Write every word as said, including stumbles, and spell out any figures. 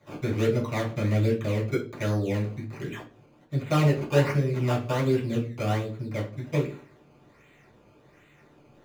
is written across my mother's delicate, pale, warm features, and found expression in my father's nice, balanced, and dusty face.